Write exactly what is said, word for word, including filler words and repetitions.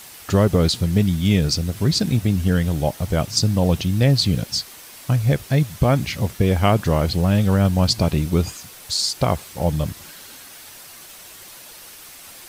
Drobos for many years and have recently been hearing a lot about Synology N A S units. I have a bunch of bare hard drives laying around my study with stuff on them.